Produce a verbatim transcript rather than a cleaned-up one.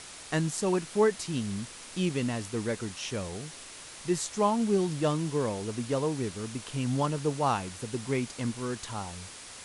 And so at fourteen, even as the records show, this strong-willed young girl of the Yellow River became one of the wives of the great Emperor Tai.